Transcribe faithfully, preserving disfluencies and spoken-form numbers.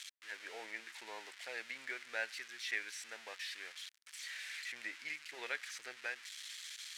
Yani bir on gün bir kullanalım. Yani Bingöl merkezin çevresinden başlıyor. Şimdi ilk olarak zaten ben